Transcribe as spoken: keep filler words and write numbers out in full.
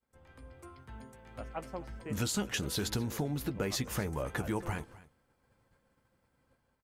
The suction system forms the basic framework of your practice.